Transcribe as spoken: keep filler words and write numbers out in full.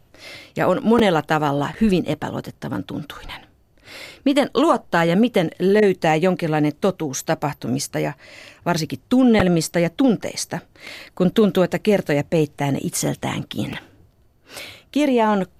ja on monella tavalla hyvin epäluotettavan tuntuinen. Miten luottaa ja miten löytää jonkinlainen totuus tapahtumista ja varsinkin tunnelmista ja tunteista, kun tuntuu, että kertoja peittää ne itseltäänkin. Kirja on